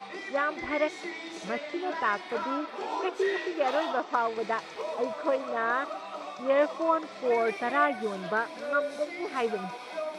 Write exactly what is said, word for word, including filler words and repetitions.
ꯌꯥꯝ ꯐꯔꯦ ꯃꯁꯤꯅ ꯇꯥꯛꯄꯗꯤ ꯆꯍꯤ ꯑꯁꯤꯒꯤ ꯑꯔꯣꯏꯕ ꯐꯥꯎꯕꯗ ꯑꯩꯈꯣꯏꯅ ꯏꯌꯔꯐꯣꯟ ꯀꯣꯔ ꯇꯔꯥ ꯌꯣꯟꯕ ꯉꯝꯒꯅꯤ ꯍꯥꯏꯕꯅꯤ